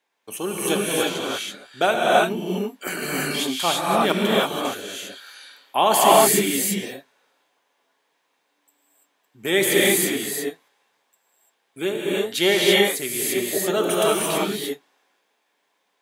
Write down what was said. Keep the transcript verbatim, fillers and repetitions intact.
Sonra düzeltmeye başladı. Ben bunun tahlilini yaptım. A seviyesi, B seviyesi ve C seviyesi o kadar tutarlı ki